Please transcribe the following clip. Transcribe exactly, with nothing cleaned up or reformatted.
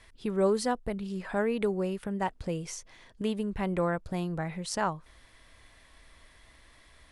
He rose up and he hurried away from that place, leaving Pandora playing by herself.